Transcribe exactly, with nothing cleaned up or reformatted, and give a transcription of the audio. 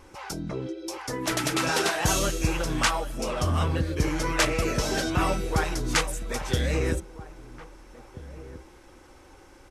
You got an alligator mouth with a hummingbird ass. That mouth right just that your ass